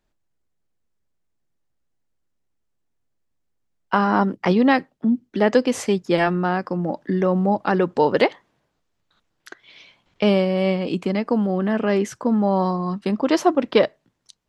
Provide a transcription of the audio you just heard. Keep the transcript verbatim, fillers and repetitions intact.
Am, hay una, un plato que se llama como lomo a lo pobre, eh, y tiene como una raíz como bien curiosa porque